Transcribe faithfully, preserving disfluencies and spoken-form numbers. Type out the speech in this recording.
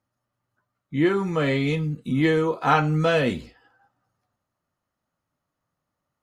You mean you and me?